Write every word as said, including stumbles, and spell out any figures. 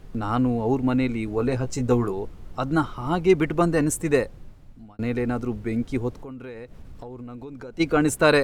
ನಾನು ಅವ್ರ ಮನೇಲಿ ಒಲೆ ಹಚ್ಚಿದ್ದವಳು ಅದನ್ನ ಹಾಗೆ ಬಿಟ್ಟು ಬಂದೆ ಅನಿಸ್ತಿದೆ. ಮನೇಲೇನಾದ್ರೂ ಬೆಂಕಿ ಹೊತ್ಕೊಂಡ್ರೆ ಅವ್ರು ನಂಗೊಂದು ಗತಿ ಕಾಣಿಸ್ತಾರೆ.